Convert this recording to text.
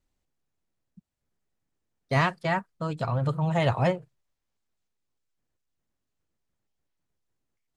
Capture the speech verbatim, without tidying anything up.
Chat chat tôi chọn thì tôi không thay đổi.